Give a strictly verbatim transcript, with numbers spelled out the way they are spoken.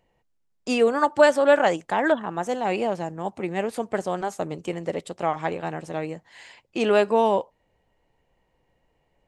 Y uno no puede solo erradicarlos jamás en la vida, o sea, no, primero son personas, también tienen derecho a trabajar y a ganarse la vida. Y luego